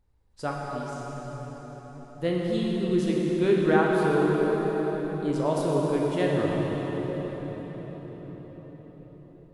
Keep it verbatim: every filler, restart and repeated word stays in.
Socrates: Then he who is a good rhapsode is also a good general.